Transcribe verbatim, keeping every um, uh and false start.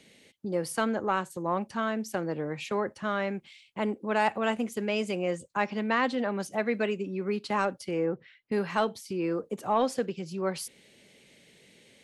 You know, some that last a long time, some that are a short time. And what I what I think is amazing is I can imagine almost everybody that you reach out to who helps you, it's also because you are